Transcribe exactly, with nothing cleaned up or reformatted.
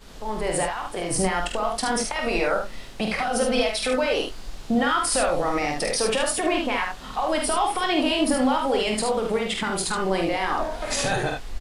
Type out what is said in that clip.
Des Arts is now twelve tons heavier because of the extra weight. Not so romantic. So just to recap, oh, it's all fun and games and lovely until the bridge comes tumbling down.